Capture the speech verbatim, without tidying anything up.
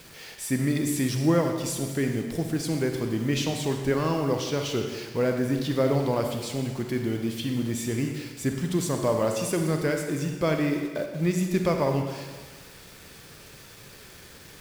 Ces, ces joueurs qui se sont fait une profession d'être des méchants sur le terrain, on leur cherche voilà, des équivalents dans la fiction du côté de, des films ou des séries. C'est plutôt sympa. Voilà. Si ça vous intéresse, n'hésitez pas à aller, n'hésitez pas, pardon,